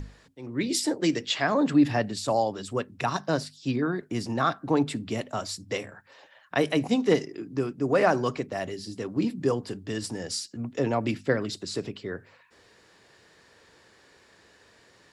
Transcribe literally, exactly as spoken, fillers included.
Recently, the challenge we've had to solve is what got us here is not going to get us there. I, I think that the, the way I look at that is, is that we've built a business, and I'll be fairly specific here.